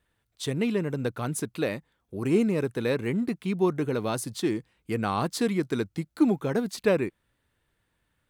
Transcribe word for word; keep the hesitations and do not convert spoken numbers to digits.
சென்னைல நடந்த கான்செர்ட்ல ஒரே நேரத்துல ரெண்டு கீபோர்டுகள வாசிச்சு என்ன ஆச்சரியத்துல திக்குமுக்காட வச்சுட்டாரு.